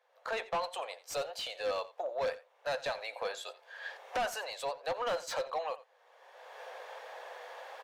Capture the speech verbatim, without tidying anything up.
可以帮助你整体的部位那降低亏损。但是你说能不能成功的